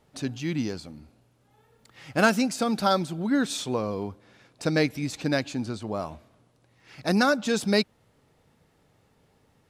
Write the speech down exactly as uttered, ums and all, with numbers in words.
to Judaism. And I think sometimes we're slow to make these connections as well. And not just make